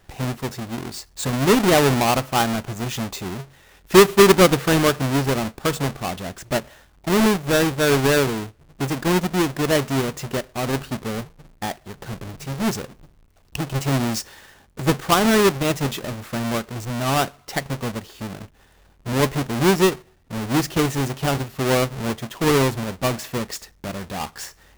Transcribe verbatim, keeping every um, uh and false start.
painful to use. So maybe I will modify my position to. Feel free to build the framework and use it on personal projects, but only very, very rarely is it going to be a good idea to get other people at your company to use it. He continues, the primary advantage of a framework is not technical but human. More people use it, more use cases accounted for, more tutorials, more bugs fixed, better docs.